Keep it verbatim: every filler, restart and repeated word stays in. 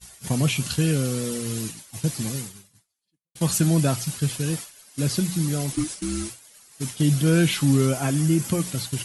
Enfin, moi, je suis très... Euh... En fait, non. Forcément d'artistes préférés. La seule qui me vient en tête, c'est Kate Bush ou euh, à l'époque, parce que je